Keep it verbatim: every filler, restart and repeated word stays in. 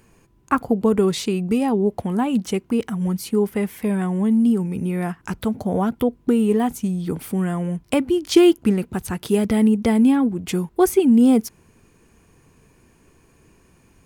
A kò gbọdọ̀ ṣe ìgbéyàwó kan láì jẹ́ pé àwọn tí ó fẹ́ fẹ́ra wọn ní òmìnira àtọkànwá tó péye láti yàn fúnra wọn. Ẹbí jẹ́ ìpìlẹ̀ pàtàkì àdánidá ní àwùjọ, ó sì ní ẹ̀tọ́